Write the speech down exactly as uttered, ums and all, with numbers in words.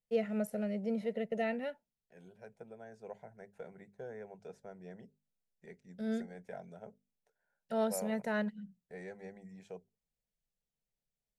سياحة مثلا، اديني فكرة كده عنها. الحتة اللي أنا عايز أروحها هناك في أمريكا هي منطقة اسمها ميامي. دي أكيد امم. سمعتي عنها. اه، سمعت عنها. فهي ميامي دي شط